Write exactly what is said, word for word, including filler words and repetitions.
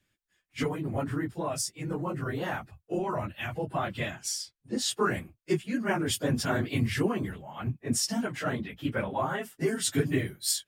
Join Wondery Plus in the Wondery app or on Apple Podcasts. This spring, if you'd rather spend time enjoying your lawn instead of trying to keep it alive, there's good news.